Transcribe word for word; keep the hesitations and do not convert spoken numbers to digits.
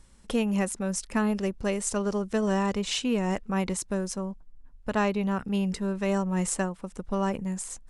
King has most kindly placed a little villa at Ischia at my disposal, but I do not mean to avail myself of the politeness,